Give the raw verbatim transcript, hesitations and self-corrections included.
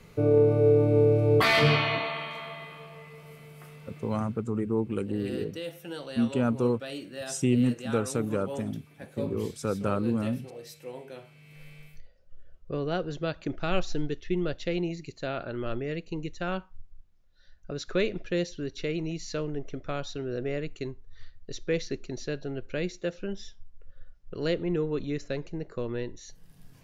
तो वहाँ पे थोड़ी रोक लगी हुई है, क्योंकि यहाँ तो सीमित दर्शक जाते हैं, जो श्रद्धालु हैं। Well, that was my comparison between my Chinese guitar and my American guitar. I was quite impressed with the Chinese sound in comparison with American, especially considering the price difference. But let me know what you think in the comments.